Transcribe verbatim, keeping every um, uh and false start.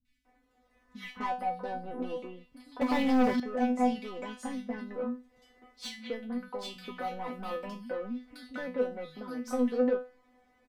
Hai tay cô nhịu nhủ đi, cô không nghe được thứ âm thanh gì đang phát ra nữa. Trước mắt cô chỉ còn lại màu đen tối, cơ thể mệt mỏi không giữ được.